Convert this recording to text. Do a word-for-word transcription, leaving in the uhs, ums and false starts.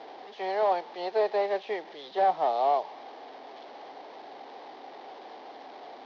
你选认为别再待下去比较好。